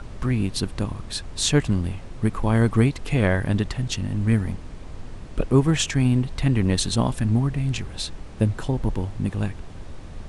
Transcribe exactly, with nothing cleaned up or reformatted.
breeds of dogs certainly require great care and attention in rearing, but overstrained tenderness is often more dangerous than culpable neglect.